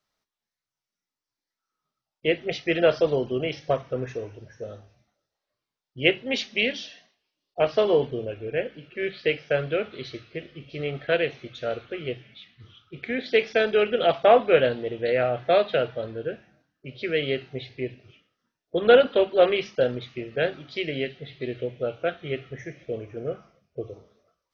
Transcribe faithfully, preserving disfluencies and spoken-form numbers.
yetmiş birin asal olduğunu ispatlamış oldum şu an. yetmiş bir asal olduğuna göre iki yüz seksen dört eşittir ikinin karesi çarpı yetmiş bir. iki yüz seksen dördün asal bölenleri veya asal çarpanları iki ve yetmiş bir'dir. Bunların toplamı istenmiş bizden. iki ile yetmiş bir'i toplarsak yetmiş üç sonucunu buluruz.